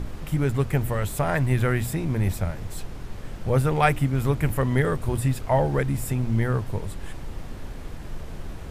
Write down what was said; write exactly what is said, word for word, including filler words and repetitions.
he was looking for a sign. He's already seen many signs. It wasn't like he was looking for miracles. He's already seen miracles.